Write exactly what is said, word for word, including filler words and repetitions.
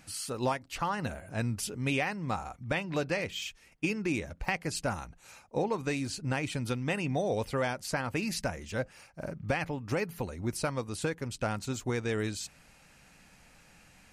like China and Myanmar, Bangladesh, India, Pakistan. All of these nations and many more throughout Southeast Asia uh, battle dreadfully with some of the circumstances where there is